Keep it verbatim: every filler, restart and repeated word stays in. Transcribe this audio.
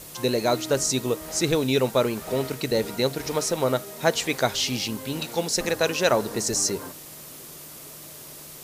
Delegados da sigla se reuniram para o encontro que deve, dentro de uma semana, ratificar Xi Jinping como secretário-geral do P C C.